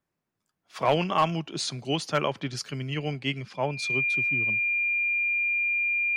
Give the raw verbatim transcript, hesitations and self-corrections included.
Frauenarmut ist zum Großteil auf die Diskriminierung gegen Frauen zurückzuführen.